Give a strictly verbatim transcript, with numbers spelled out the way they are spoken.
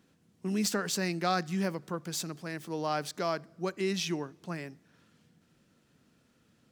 When we start saying, God, you have a purpose and a plan for the lives. God, what is your plan?